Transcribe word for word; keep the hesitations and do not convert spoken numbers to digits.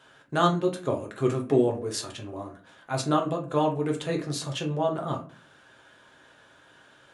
None but God could have borne with such an one, as none but God would have taken such an one up.